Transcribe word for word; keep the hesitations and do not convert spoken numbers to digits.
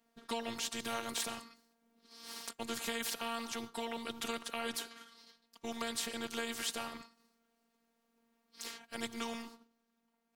columns die daarin staan. Want het geeft aan, zo'n column, het drukt uit hoe mensen in het leven staan. En ik noem